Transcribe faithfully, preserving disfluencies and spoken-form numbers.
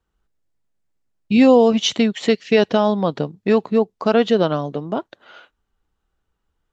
Yo, hiç de yüksek fiyata almadım. Yok yok, Karaca'dan aldım ben.